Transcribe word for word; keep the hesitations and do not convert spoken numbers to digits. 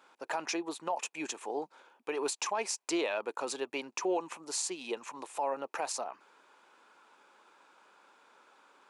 The country was not beautiful, but it was twice dear because it had been torn from the sea and from the foreign oppressor.